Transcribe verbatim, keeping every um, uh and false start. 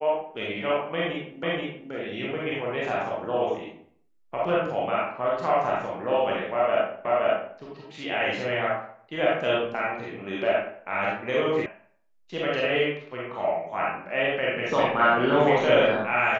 เพราะอย่างนี้ก็ไม่มีไม่มีอย่างนี้ไม่มีคนได้สะสมโล่สิเพราะเพื่อนผมอ่ะเขาชอบสะสมโล่หมายถึงว่าแบบว่าแบบทุกทุกซีไอใช่ไหมครับที่แบบเติมตังค์ถึงหรือแบบอ่าเลเวลที่มันจะได้เป็นของขวัญเอ้เป็นเป็นส่งมาเป็นโล่เลยอ่า